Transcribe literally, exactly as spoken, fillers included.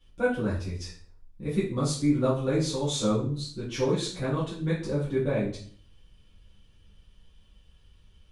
But let it. If it must be Lovelace or Solmes, the choice cannot admit of debate.